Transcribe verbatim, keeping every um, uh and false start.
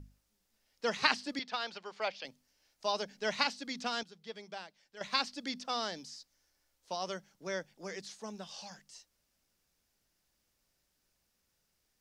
There has to be times of refreshing, Father. There has to be times of giving back. There has to be times, Father, where, where it's from the heart.